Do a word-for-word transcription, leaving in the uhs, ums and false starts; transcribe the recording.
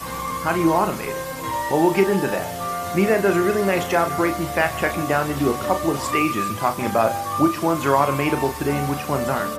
How do you automate it? Well, we'll get into that. Nivan does a really nice job breaking fact checking down into a couple of stages and talking about which ones are automatable today and which ones aren't.